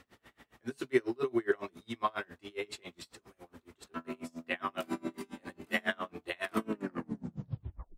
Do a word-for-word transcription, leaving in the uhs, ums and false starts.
And this would be a little weird on the E minor D A change. You still may want to do just a bass down up and then down, down.